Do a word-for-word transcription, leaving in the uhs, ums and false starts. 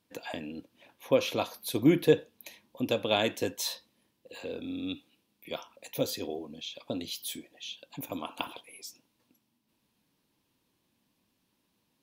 einen Vorschlag zur Güte unterbreitet, ähm, ja, etwas ironisch, aber nicht zynisch. Einfach mal nachlesen.